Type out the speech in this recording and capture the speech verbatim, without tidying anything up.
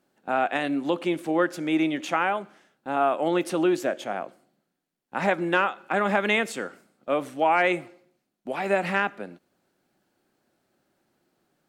uh, and looking forward to meeting your child, uh, only to lose that child. I have not, I don't have an answer of why, why that happened.